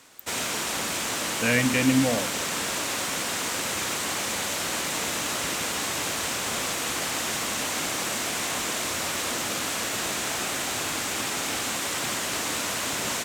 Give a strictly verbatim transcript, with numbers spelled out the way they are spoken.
There ain't any more.